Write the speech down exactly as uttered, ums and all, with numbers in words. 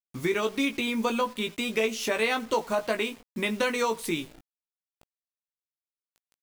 ਵਿਰੋਧੀ ਟੀਮ ਵੱਲੋਂ ਕੀਤੀ ਗਈ ਸ਼ਰੇਆਮ ਧੋਖਾਧੜੀ ਨਿੰਦਣਯੋਗ ਸੀ।